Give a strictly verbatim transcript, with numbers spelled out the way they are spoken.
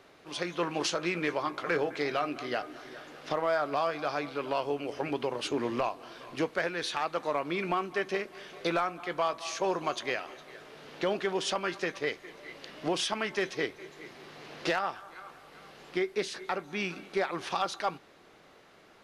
सैयदुल मुरसलीन ने वहाँ खड़े होकर ऐलान किया, फरमाया ला इलाहा इल्लल्लाह मुहम्मदुर रसूलुल्लाह। जो पहले सादक और अमीन मानते थे, ऐलान के बाद शोर मच गया, क्योंकि वो समझते थे वो समझते थे क्या कि इस अरबी के अल्फाज का